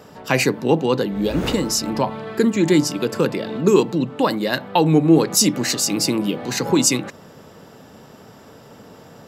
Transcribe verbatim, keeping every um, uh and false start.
还是薄薄的圆片形状。根据这几个特点，乐布断言奥默默既不是行星，也不是彗星。